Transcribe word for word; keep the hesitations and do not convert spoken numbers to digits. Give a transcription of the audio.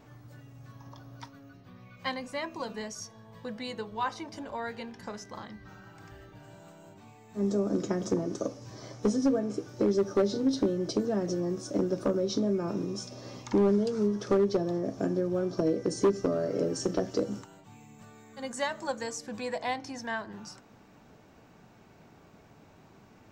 An example of this would be the Washington-Oregon coastline. Continental and continental. This is when there's a collision between two continents and the formation of mountains, and when they move toward each other under one plate, the seafloor is subducted. An example of this would be the Andes Mountains.